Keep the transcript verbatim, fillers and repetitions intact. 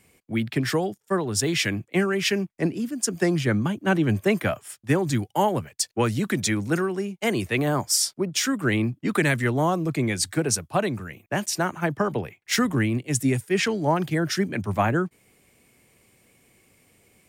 Weed control, fertilization, aeration, and even some things you might not even think of. They'll do all of it, while you can do literally anything else. With TruGreen, you can have your lawn looking as good as a putting green. That's not hyperbole. TruGreen is the official lawn care treatment provider